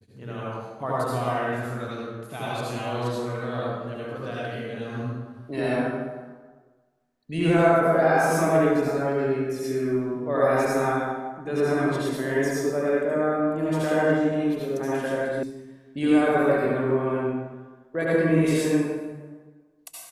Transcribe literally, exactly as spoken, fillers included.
you know, parts bars for another thousand hours or whatever. I'll never put that game down. Yeah. Do you have, as somebody who's not really to, or has not, doesn't have much experience with like, um, you know, strategy games or time strategies, do you have like a number one recommendation